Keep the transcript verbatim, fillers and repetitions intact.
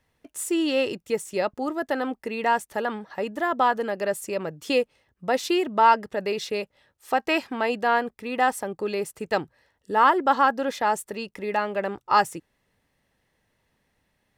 H C ए इत्यस्य पूर्वतनं क्रीडास्थलं हैदराबादनगरस्य मध्ये बशीर् बाग् प्रदेशे फतेह् मैदान् क्रीडासङ्कुले स्थितं लाल् बहादुर् शास्त्री क्रीडाङ्गणम् आसीत्।